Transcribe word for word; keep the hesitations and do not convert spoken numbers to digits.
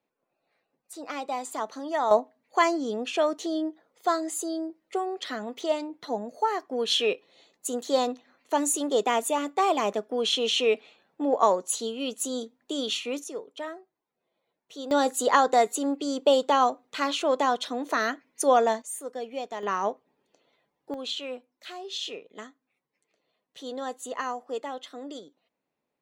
亲爱的小朋友，欢迎收听方欣中长篇童话故事。今天方欣给大家带来的故事是《木偶奇遇记》第十九章。匹诺吉奥的金币被盗，他受到惩罚，坐了四个月的牢。故事开始了。匹诺吉奥回到城里，